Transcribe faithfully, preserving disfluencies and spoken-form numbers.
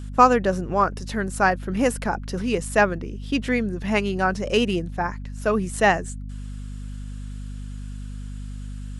Father doesn't want to turn aside from his cup till he is seventy. He dreams of hanging on to eighty, in fact, so he says.